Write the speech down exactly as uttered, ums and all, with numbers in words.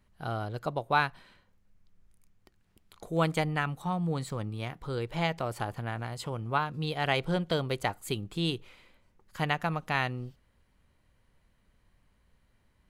เอ่อแล้วก็บอกว่าควรจะนำข้อมูลส่วนนี้เผยแพร่ต่อสาธารณชนว่ามีอะไรเพิ่มเติมไปจากสิ่งที่คณะกรรมการ